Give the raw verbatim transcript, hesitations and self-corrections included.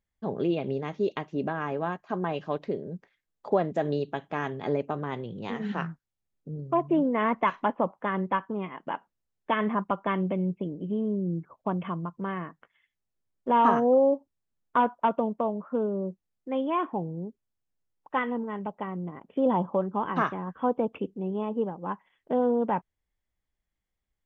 ของเรียนมีหน้าที่อธิบายว่าทำไมเขาถึงควรจะมีประกันอะไรประมาณอย่างเงี้อืยมค่ะ อืก็จริงมนะจากประสบการณ์ตักเนี่ยแบบการทำประกันเป็นสิ่งที่ควรทำมากๆ แล้ค่ะวเอาเอาตรงๆคือในแง่ของการทำงานประกันน่ะที่หลายคนเขาอาจค่ะจะเข้าใจผิดในแง่ที่แบบว่า เออแบบ